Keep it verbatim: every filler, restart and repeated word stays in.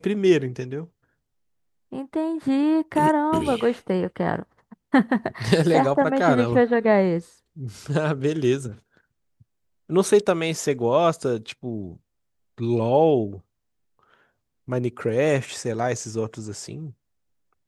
primeiro, entendeu? Entendi. Caramba, gostei, eu quero. É legal pra Certamente a gente caramba. vai jogar esse. Ah, beleza. Não sei também se você gosta, tipo, LOL, Minecraft, sei lá, esses outros assim.